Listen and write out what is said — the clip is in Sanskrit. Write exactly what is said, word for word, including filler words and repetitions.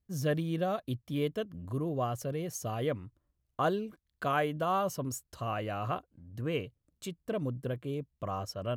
ज़रीरा इत्येतत् गुरुवासरे सायम् अल् काय्दासंस्थायाः द्वे चित्रमुद्रके प्रासरन्।